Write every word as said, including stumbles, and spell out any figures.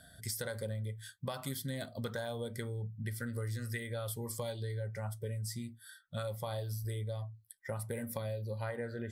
किस तरह करेंगे। बाकी उसने बताया हुआ कि वो डिफरेंट वर्जन्स देगा, सोर्स फाइल देगा, ट्रांसपेरेंसी फाइल्स देगा, ट्रांसपेरेंट फाइल्स और हाई रेजोल्यूशन